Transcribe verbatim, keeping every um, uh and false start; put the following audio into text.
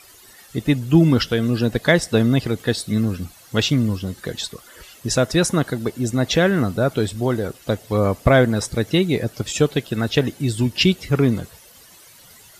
И ты думаешь, что им нужно это качество, а им нахер это качество не нужно. Вообще не нужно это качество. И, соответственно, как бы изначально, да, то есть более так правильная стратегия, это все-таки вначале изучить рынок.